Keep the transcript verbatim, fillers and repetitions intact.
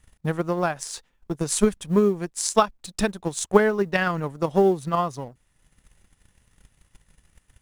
Nevertheless, with a swift move, it slapped a tentacle squarely down over the hole's nozzle.